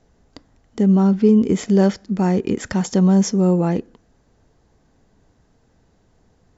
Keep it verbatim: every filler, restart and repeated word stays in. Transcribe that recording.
Dermaveen IS loved By its customers worldwide